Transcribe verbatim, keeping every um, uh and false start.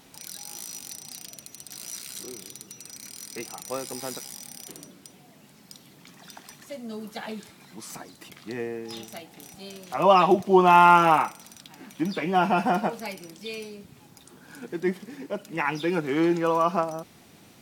你行開金山側。升路仔。好細條啫。好細條啫。大佬啊，好攰啊！點頂啊？好細條啫。一頂一硬頂就斷㗎啦嘛。